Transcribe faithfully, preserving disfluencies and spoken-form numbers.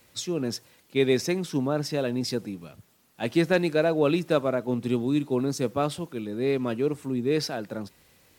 que deseen sumarse a la iniciativa. Aquí está Nicaragua lista para contribuir con ese paso que le dé mayor fluidez al transporte.